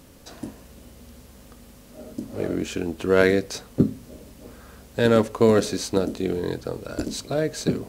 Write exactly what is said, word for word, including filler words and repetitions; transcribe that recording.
Maybe we shouldn't drag it. And of course it's not doing it on that, like so.